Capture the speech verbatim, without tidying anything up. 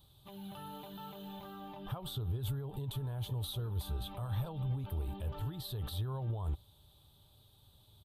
House of Israel International services are held weekly at three six zero one